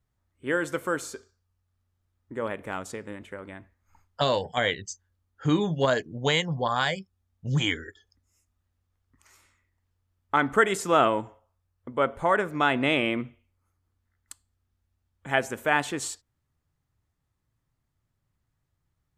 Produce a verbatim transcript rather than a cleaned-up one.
Here is the first... Go ahead, Kyle. Say the intro again. Oh, all right. It's who, what, when, why, weird. I'm pretty slow, but part of my name has the fascist...